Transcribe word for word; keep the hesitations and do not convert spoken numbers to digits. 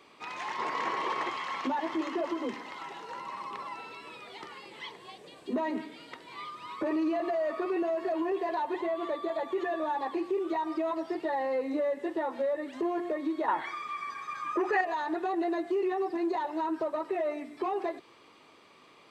Mbak Resmi ke Budi. Đây, cái này yên đây, cứ bên nơi cái quý cái nào biết xem cái chơi cái chín đơn là cái chín giam cho cái cái cái cái về rồi buôn cái gì vậy? Cũng cái là nó bên này nó chỉ riêng cái phần giang ngam tôi có cái con cái